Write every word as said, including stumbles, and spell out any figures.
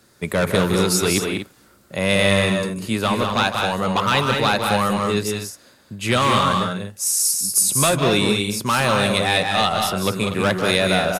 I think Garfield is asleep, and he's on the platform, and behind the platform is John smugly smiling at us and looking directly at us.